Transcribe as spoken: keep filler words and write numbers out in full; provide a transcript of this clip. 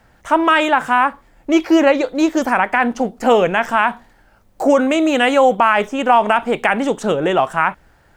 ทำไมล่ะคะนี่คือนี่คือสถานการณ์ฉุกเฉินนะคะคุณไม่มีนโยบายที่รองรับเหตุการณ์ที่ฉุกเฉินเลยเหรอคะ